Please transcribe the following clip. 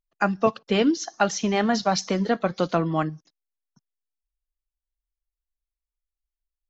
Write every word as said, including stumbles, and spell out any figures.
En poc temps, el cinema es va estendre per tot el món.